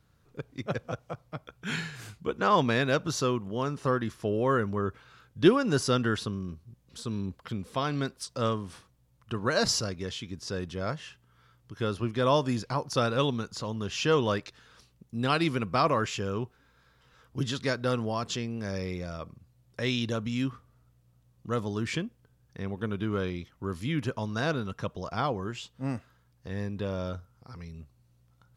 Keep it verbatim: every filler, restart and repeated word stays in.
Yeah. But no, man, episode one thirty-four, and we're doing this under some some confinements of duress, I guess you could say, Josh, because we've got all these outside elements on the show, like not even about our show. We just got done watching a um, A E W Revolution, and we're going to do a review to, on that in a couple of hours. Mm. And, uh, I mean,